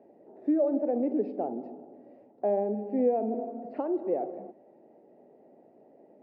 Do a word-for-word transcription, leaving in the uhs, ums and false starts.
für unseren Mittelstand, für das Handwerk.